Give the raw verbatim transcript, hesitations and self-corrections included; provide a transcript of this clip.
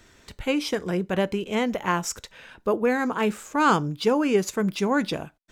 patiently, but at the end asked, "But where am I from? Joey is from Georgia."